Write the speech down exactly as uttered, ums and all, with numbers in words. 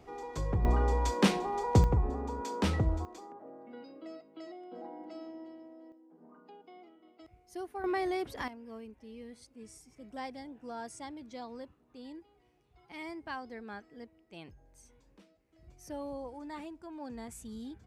So for my lips, I'm going to use this Glide and Gloss Semi Gel Lip Tint and Powder Matte Lip Tint. So, unahin ko muna si